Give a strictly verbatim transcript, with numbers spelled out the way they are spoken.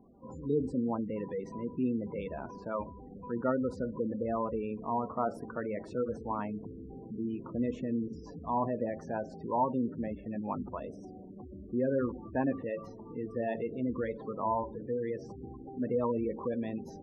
lives in one database, and it being the data. So regardless of the modality, all across the cardiac service line, the clinicians all have access to all the information in one place. The other benefit is that it integrates with all the various modality equipment